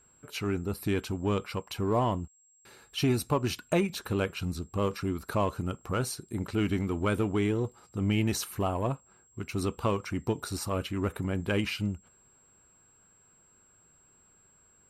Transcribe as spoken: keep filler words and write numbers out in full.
in the theatre workshop Tehran. She has published eight collections of poetry with Carcanet Press, including The Weather Wheel, The Meanest Flower, which was a Poetry Book Society recommendation,